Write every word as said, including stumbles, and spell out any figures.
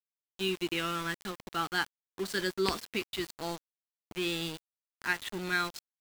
new video and I talk about that. Also, there's lots of pictures of the actual mouse